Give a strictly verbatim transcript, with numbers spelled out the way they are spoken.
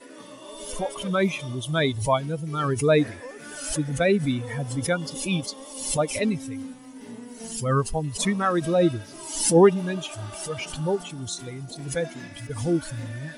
Proclamation was made by another married lady that the baby had begun to eat like anything, whereupon the two married ladies, already mentioned, rushed tumultuously into the bedroom to behold him there.